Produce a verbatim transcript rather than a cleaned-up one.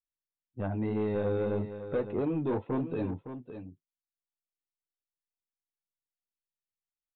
يعني باك اند وفرونت اند.